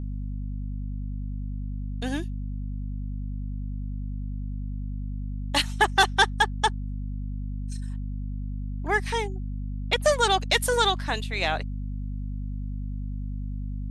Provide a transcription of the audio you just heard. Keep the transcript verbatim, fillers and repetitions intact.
Mhm. We're kind it's a little it's a little country out